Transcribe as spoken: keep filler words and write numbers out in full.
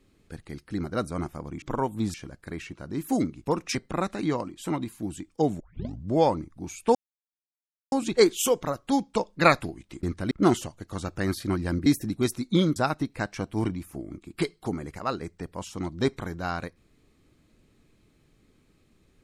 perché il clima della zona favorisce la crescita dei funghi. Porci e prataioli sono diffusi ovunque, buoni, gustosi e soprattutto gratuiti. Non so che cosa pensino gli ambisti di questi insati cacciatori di funghi, che come le cavallette possono depredare